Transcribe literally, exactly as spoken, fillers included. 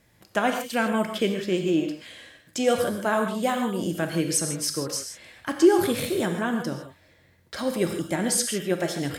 Daeth dramor cyn rhy hir. Diolch yn fawr iawn i Ifan Huws am ein sgwrs, a diolch i chi am wrando. Cofiwch i danysgrifio felly newch